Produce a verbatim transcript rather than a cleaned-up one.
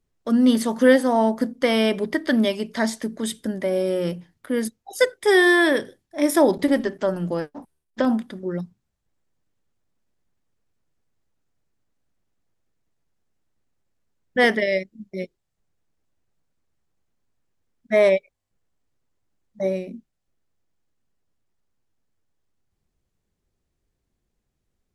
언니, 저 그래서 그때 못했던 얘기 다시 듣고 싶은데, 그래서 콘서트에서 어떻게 됐다는 거예요? 그다음부터 몰라. 네네. 네. 네. 네.